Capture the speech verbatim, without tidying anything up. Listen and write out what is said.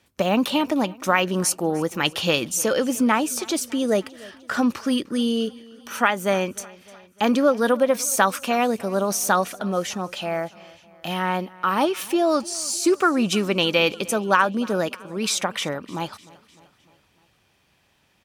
band camp and like driving school with my kids. So it was nice to just be like completely present and do a little bit of self-care, like a little self-emotional care. And I feel super rejuvenated. It's allowed me to like restructure my